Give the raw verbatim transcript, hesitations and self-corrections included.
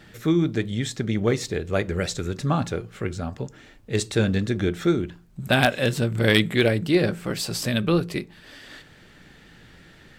Food that used to be wasted, like the rest of the tomato, for example, is turned into good food. That is a very good idea for sustainability.